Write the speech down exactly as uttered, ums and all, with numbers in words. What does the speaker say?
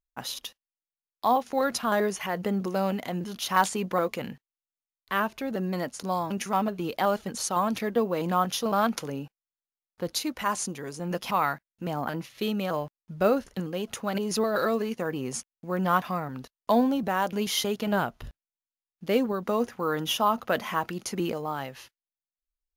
crashed. All four tires had been blown and the chassis broken. After the minutes-long drama, the elephant sauntered away nonchalantly. The two passengers in the car, male and female, both in late twenties or early thirties, were not harmed, only badly shaken up. They were both were in shock but happy to be alive.